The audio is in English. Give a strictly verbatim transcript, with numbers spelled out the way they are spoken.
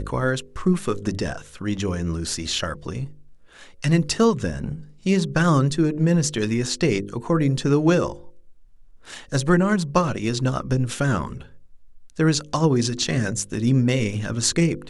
requires proof of the death, rejoined Lucy sharply. And until then, he is bound to administer the estate according to the will. As Bernard's body has not been found, there is always a chance that he may have escaped.